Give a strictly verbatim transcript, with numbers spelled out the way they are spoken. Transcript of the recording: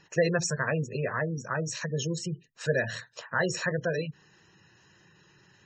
تلاقي نفسك عايز ايه؟ عايز عايز حاجه جوسي، فراخ. عايز حاجه بتاع ايه؟